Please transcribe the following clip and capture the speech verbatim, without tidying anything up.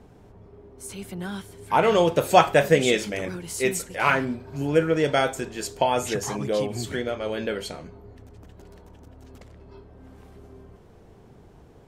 Safe enough. I don't know what the fuck that thing is, man. It's I'm literally about to just pause this and go scream out my window or something.